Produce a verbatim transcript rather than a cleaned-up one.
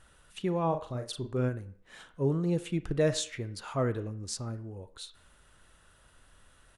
Few arc lights were burning. Only a few pedestrians hurried along the sidewalks.